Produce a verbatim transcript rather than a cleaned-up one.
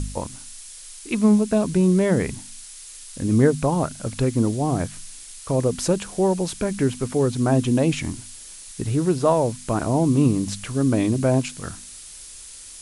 world, even without being married, and the mere thought of taking a wife called up such horrible specters before his imagination that he resolved by all means to remain a bachelor.